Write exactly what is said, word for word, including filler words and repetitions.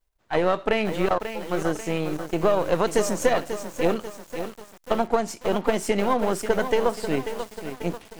Aí eu aprendi algumas assim, igual, eu vou te ser sincero, eu, eu, eu, não, conheci, eu não conhecia nenhuma música da Taylor Swift.